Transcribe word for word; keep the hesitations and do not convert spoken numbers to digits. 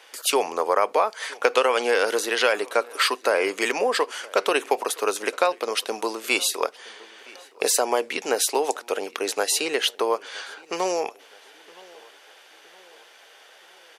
темного раба, которого они разряжали как шута и вельможу, который их попросту развлекал, потому что им было весело. И самое обидное слово, которое они произносили, что, ну,